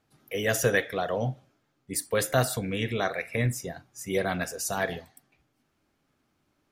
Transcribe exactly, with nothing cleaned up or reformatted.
Ella se declaró dispuesta a asumir la regencia si era necesario.